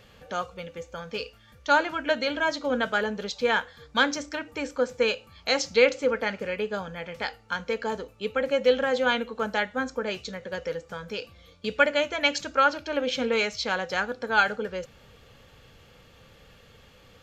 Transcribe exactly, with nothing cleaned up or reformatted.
Talk వినిపిస్తోంది. టాలీవుడ్ లో దిల్ రాజుకు ఉన్న బలం దృష్ట్యా మంచి స్క్రిప్ట్ తీసుకొస్తే ఎస్ డేట్స్ ఇవ్వడానికి రెడీగా ఉన్నాడట. అంతేకాదు ఇప్పటికే దిల్ రాజు ఆయనకు కొంత అడ్వాన్స్ కూడా ఇచ్చినట్టుగా తెలుస్తోంది. ఇప్పటికైతే నెక్స్ట్ ప్రాజెక్టుల విషయంలో ఎస్ చాలా జాగ్రత్తగా అడుగులు వేస్తారు.